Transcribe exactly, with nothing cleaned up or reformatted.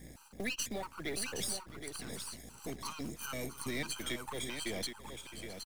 reach more producers. Um, uh, the answer to your question is yes.